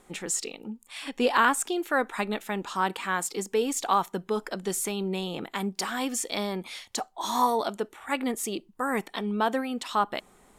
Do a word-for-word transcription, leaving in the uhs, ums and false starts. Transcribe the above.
interesting. The Asking for a Pregnant Friend podcast is based off the book of the same name and dives in to all of the pregnancy, birth, and mothering topics